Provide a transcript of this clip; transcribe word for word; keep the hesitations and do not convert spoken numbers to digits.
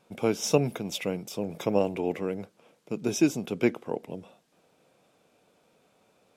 impose some constraints on command ordering, but this isn't a big problem.